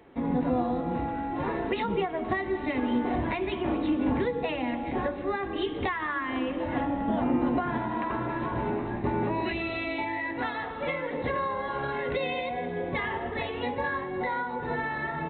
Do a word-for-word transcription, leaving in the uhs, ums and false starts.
the world. We hope you have a pleasant journey, and thank you for choosing Goose Air, the fluffy skies. Bye.